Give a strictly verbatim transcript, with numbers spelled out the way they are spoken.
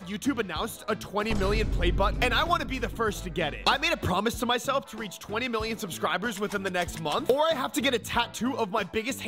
YouTube announced a twenty million play button, and I want to be the first to get it. I made a promise to myself to reach twenty million subscribers within the next month, or I have to get a tattoo of my biggest